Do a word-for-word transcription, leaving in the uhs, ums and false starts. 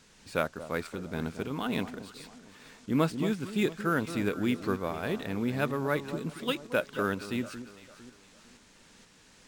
sacrifice for the benefit of my interests. You must use the fiat currency that we provide, and we have a right to inflate that currency